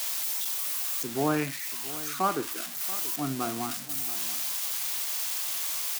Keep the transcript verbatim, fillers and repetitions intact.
The boy, the boy fought at them, one by one. One by one.